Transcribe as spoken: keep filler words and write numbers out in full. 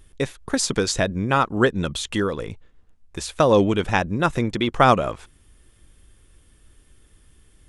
If Chrysippus had not written obscurely, this fellow would have had nothing to be proud of.